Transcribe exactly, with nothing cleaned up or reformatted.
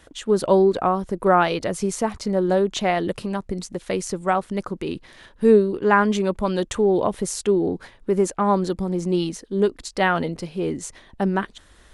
was old Arthur Gride, as he sat in a low chair looking up into the face of Ralph Nickleby, who, lounging upon the tall office stool, with his arms upon his knees, looked down into his, a match